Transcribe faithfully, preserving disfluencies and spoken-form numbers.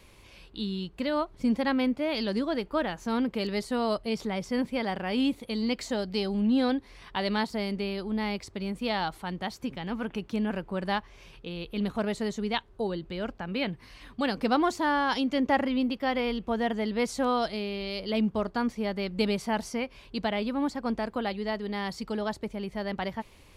Y creo, sinceramente, lo digo de corazón, que el beso es la esencia, la raíz, el nexo de unión, además eh, de una experiencia fantástica, ¿no? Porque ¿quién no recuerda eh, el mejor beso de su vida o el peor también? Bueno, que vamos a intentar reivindicar el poder del beso, eh, la importancia de, de besarse, y para ello vamos a contar con la ayuda de una psicóloga especializada en parejas.